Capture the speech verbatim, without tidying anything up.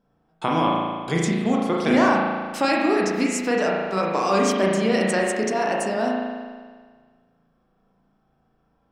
Hammer. Richtig gut, wirklich. Ja, voll gut. Wie ist es bei, bei euch, bei dir in Salzgitter? Erzähl mal.